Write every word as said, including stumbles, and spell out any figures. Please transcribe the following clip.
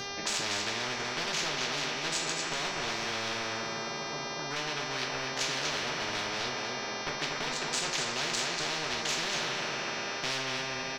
Because it's such a nice quality chair,